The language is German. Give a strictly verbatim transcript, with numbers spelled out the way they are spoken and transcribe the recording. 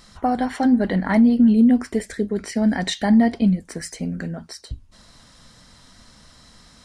Der Nachbau davon wird in einigen Linux-Distributionen als Standard-Init-System genutzt.